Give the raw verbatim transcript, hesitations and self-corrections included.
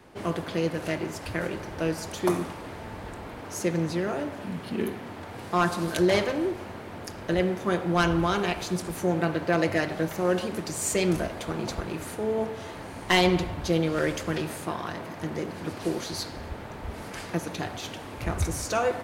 I'll declare that that is carried. Those two, seven zero. Thank you. Item eleven, eleven point one one, actions performed under delegated authority for December twenty twenty-four and January twenty-five, and the report is as attached. Councillor Stope.